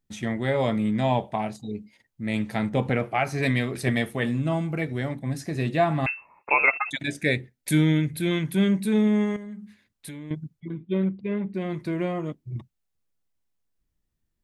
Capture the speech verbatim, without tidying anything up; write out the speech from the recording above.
Huevón, y no, parce, me encantó, pero parce, se me, se me fue el nombre, weón, ¿cómo es que se llama? Es que tun, tun, tun, tun, tun, tun, tun, tun, tun, tururú.